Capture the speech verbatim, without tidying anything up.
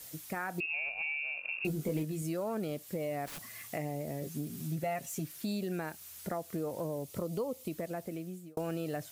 capi in televisione per eh, diversi film proprio oh, prodotti per la televisione, la